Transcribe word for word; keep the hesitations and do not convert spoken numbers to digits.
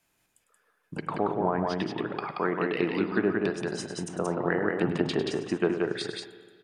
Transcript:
The Court Wine Steward operated a lucrative business in selling rare vintages to visitors.